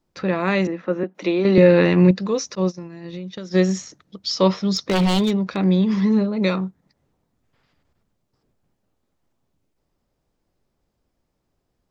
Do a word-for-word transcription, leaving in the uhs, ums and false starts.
Naturais e fazer trilha é muito gostoso, né? A gente às vezes sofre uns perrengues no caminho, mas é legal.